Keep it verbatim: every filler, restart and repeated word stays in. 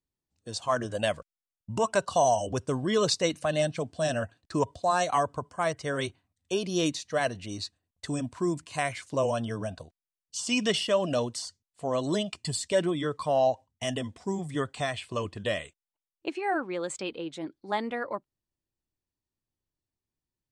is harder than ever. Book a call with the Real Estate Financial Planner to apply our proprietary eighty-eight strategies to improve cash flow on your rental. See the show notes for a link to schedule your call and improve your cash flow today. If you're a real estate agent, lender, or